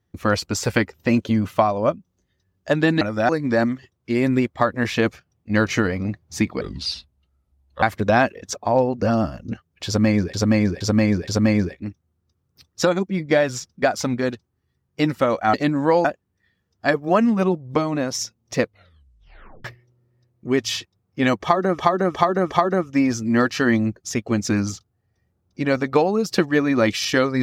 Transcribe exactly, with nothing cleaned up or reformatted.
for a specific thank you follow-up, and then evaluating them in the partnership nurturing sequence. After that, it's all done, which is amazing. It's amazing. It's amazing. It's amazing. So I hope you guys got some good info out. Enroll. I have one little bonus tip, which, you know, part of, part of, part of, part of these nurturing sequences, you know, the goal is to really like show these